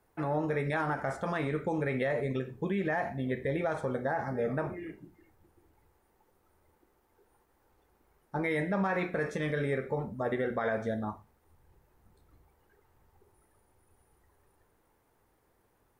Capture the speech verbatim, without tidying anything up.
நோங்கிறீங்க, ஆனால் கஷ்டமாக இருக்குங்கிறீங்க. எங்களுக்கு புரியல, நீங்கள் தெளிவாக சொல்லுங்கள். அங்கே எந்த அங்கே எந்த மாதிரி பிரச்சனைகள் இருக்கும் வடிவேல் பாலாஜி அண்ணா?